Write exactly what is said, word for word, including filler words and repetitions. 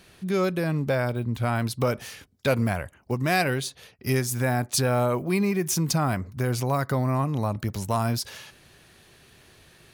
good and bad in times, but doesn't matter. What matters is that uh, we needed some time. There's a lot going on in a lot of people's lives.